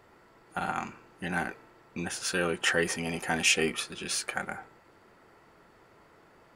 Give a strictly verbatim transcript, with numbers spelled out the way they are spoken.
Um, you're not necessarily tracing any kind of shapes. It's just kind of